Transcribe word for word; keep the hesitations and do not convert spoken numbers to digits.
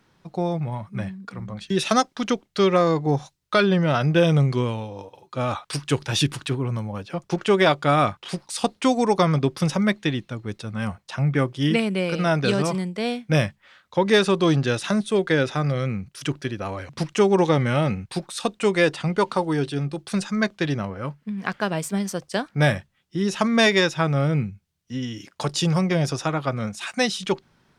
하고 뭐 네 음 그런 음. 방식. 이 산악부족들하고 헛갈리면 안 되는 거가 북쪽, 다시 북쪽으로 넘어가죠. 북쪽에 아까 북서쪽으로 가면 높은 산맥들이 있다고 했잖아요. 장벽이 네네. 끝나는 데서 이어지는데 네. 거기에서도 이제 산속에 사는 부족들이 나와요. 북쪽으로 가면 북서쪽에 장벽하고 이어지는 높은 산맥들이 나와요. 음, 아까 말씀하셨었죠? 네. 이 산맥에 사는 이 거친 환경에서 살아가는 사내시족